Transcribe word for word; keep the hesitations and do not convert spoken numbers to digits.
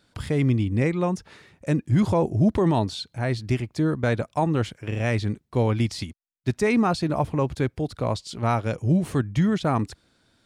Gemini Nederland. En Hugo Hoepermans. Hij is directeur bij de Anders Reizen Coalitie. De thema's in de afgelopen twee podcasts waren: hoe verduurzaamt